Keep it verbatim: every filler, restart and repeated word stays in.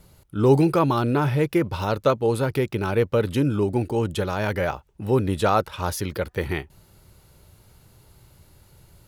لوگوں کا ماننا ہے کہ بھارتاپوژا کے کنارے پر جن لوگوں کو جلایا گیا وہ نجات حاصل کرتے ہیں۔